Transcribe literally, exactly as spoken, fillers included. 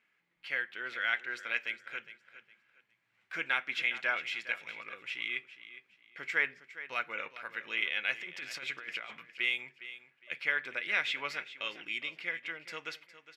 characters or actors that I think could could not be changed out, and she's definitely one of them. She portrayed Black Widow perfectly, and I think did such a great job of being a character that, yeah, she wasn't a leading character until this